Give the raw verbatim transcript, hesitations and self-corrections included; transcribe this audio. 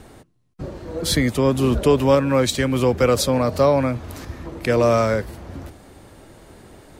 Sim, todo, todo ano nós temos a Operação Natal, né? Que ela